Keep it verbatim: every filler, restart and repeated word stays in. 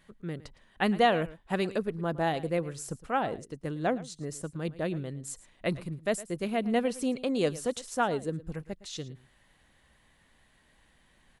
and there, having opened my bag, they were surprised at the largeness of my diamonds, and confessed that they had never seen any of such size and perfection.